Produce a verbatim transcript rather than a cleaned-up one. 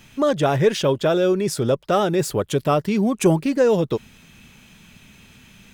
માં જાહેર શૌચાલયોની સુલભતા અને સ્વચ્છતાથી હું ચોંકી ગયો હતો.